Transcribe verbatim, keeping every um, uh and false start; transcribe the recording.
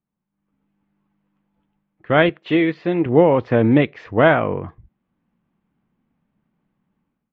Grape juice and water mix well.